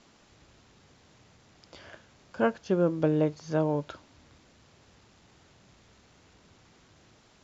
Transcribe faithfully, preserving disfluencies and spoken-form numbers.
как тебя блять зовут